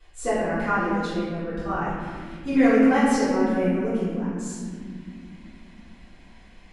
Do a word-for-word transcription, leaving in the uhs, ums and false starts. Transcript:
Stepan Arkadyevitch made no reply. He merely glanced at Matvey in the looking-glass.